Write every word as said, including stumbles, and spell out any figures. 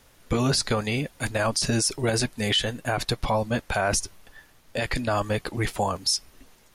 Berlusconi announced his resignation after Parliament passed economic reforms.